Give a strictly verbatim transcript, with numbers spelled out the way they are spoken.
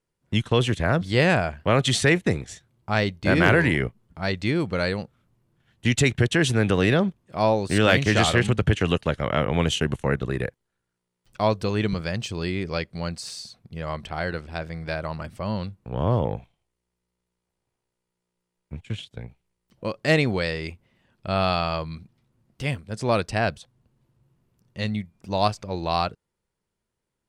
You close your tabs? Yeah. Why don't you save things? I do. That matter to you? I do, but I don't. Do you take pictures and then delete them? I'll You're like, Here, just, here's what the picture looked like. I, I want to show you before I delete it. I'll delete them eventually, like once, you know, I'm tired of having that on my phone. Whoa. Interesting. Well, anyway, um, damn, that's a lot of tabs. And you lost a lot